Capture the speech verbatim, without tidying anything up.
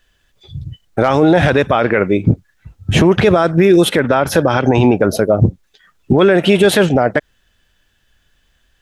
राहुल ने हदें पार कर दी। शूट के बाद भी उस किरदार से बाहर नहीं निकल सका। वो लड़की जो सिर्फ नाटक